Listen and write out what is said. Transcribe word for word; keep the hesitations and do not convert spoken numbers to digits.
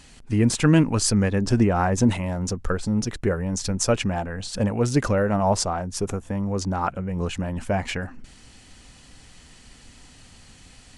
The instrument was submitted to the eyes and hands of persons experienced in such matters, and it was declared on all sides that the thing was not of English manufacture.